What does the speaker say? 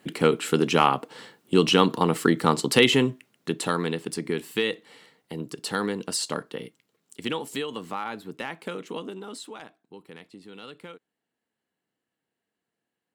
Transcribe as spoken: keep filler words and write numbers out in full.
coach for the job. You'll jump on a free consultation, determine if it's a good fit, and determine a start date. If you don't feel the vibes with that coach, well, then no sweat. We'll connect you to another coach.